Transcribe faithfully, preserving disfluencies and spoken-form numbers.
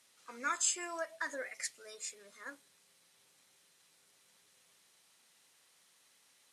I'm not sure what other explanation we have.